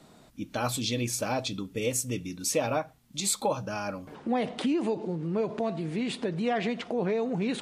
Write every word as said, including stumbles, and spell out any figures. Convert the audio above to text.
E Tasso Gereissati, do P S D B do Ceará, discordaram. Um equívoco, do meu ponto de vista, de a gente correr um risco